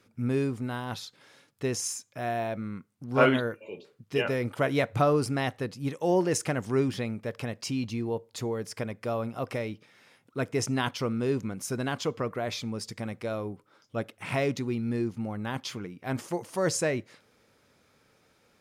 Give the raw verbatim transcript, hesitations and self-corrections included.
MoveNat, this um, runner, the, yeah. the incredible, yeah, pose method, you'd all this kind of routing that kind of teed you up towards kind of going, okay, like this natural movement. So the natural progression was to kind of go, like, how do we move more naturally? And for, for say,